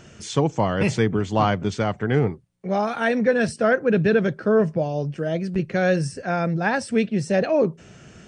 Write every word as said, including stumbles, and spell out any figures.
so far at Sabres Live this afternoon? Well, I'm going to start with a bit of a curveball, Dregs, because um, last week you said, oh,